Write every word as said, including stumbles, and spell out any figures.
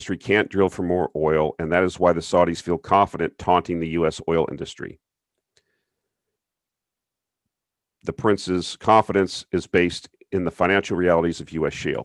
industry can't drill for more oil, and that is why the Saudis feel confident taunting the U S oil industry. The prince's confidence is based in the financial realities of U S shale.